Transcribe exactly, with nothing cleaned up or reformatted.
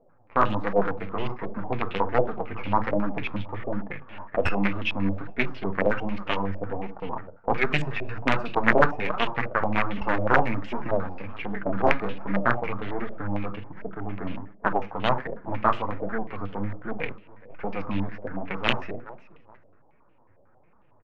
Теж не заводити дружбу, знаходити роботу та починати романтичні стосунки, адже у музичному суспільстві упереджено ставилися до гостила. У дві тисячі шістнадцятому році авторка романів Джоан Роулінг зізналася, що лікантропія – це метафора дежурства на десять годин, або сказати, метафора довів позитивних людей, що зазнали стигматизації